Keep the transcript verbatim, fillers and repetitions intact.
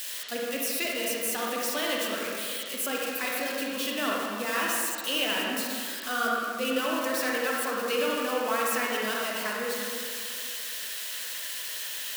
Like, it's fitness, it's self-explanatory. It's like, I feel like people should know, yes, and um, they know what they're signing up for, but they don't know why signing up at Heather's